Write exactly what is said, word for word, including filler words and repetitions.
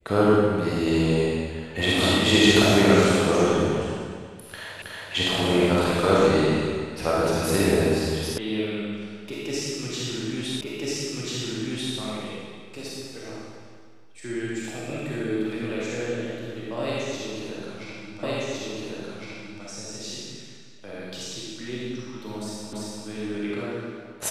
Comme et et j'ai trou j'ai j'ai trouvé une autre école, j'ai trouvé une autre école et ça va bien se passer, heu, c'est je sais Et hem, qu'est qu'est-ce qui te motive le plus? Qu'est qu'est-ce qui te motive le plus? Enfin, mais qu'est-ce genre, tu tu te rends compte que ton école actuelle, elle te plaît pas et tu te dis: «OK d'accord, je ouais, tu te dis: «OK d'accord, je vais passer à celle-ci». Heu, qu'est-ce qui te plaît du coup dans cette dans cette nouvelle, heu, école?